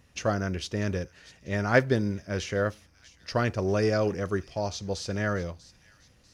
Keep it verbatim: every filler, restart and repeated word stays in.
try and understand it. And I've been, as sheriff, trying to lay out every possible scenario.